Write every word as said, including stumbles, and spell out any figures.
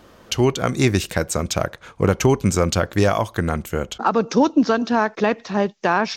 Tod am Ewigkeitssonntag oder Totensonntag, wie er auch genannt wird. Aber Totensonntag bleibt halt da